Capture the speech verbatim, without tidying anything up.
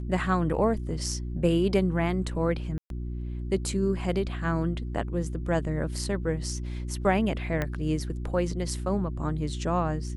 The hound Orthus bayed and ran toward him. The two-headed hound that was the brother of Cerberus sprang at Heracles with poisonous foam upon his jaws.